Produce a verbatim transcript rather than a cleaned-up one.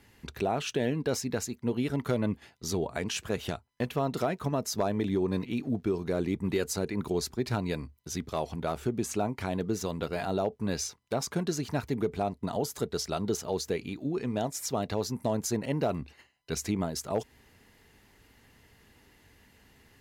und klarstellen, dass sie das ignorieren können, so ein Sprecher. Etwa drei Komma zwei Millionen E U-Bürger leben derzeit in Großbritannien. Sie brauchen dafür bislang keine besondere Erlaubnis. Das könnte sich nach dem geplanten Austritt des Landes aus der E U im März zweitausendneunzehn ändern. Das Thema ist auch